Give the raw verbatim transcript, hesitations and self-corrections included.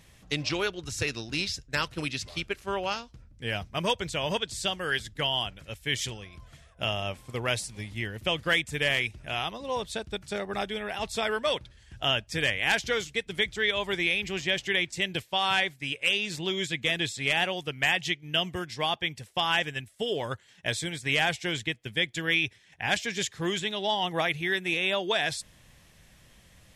enjoyable to say the least. Now, can we just keep it for a while? Yeah, I'm hoping so. I'm hoping summer is gone officially uh, for the rest of the year. It felt great today. Uh, I'm a little upset that uh, we're not doing an outside remote uh, today. Astros get the victory over the Angels yesterday, ten to five. The A's lose again to Seattle. The magic number dropping to five and then four as soon as the Astros get the victory. Astros just cruising along right here in the A L West.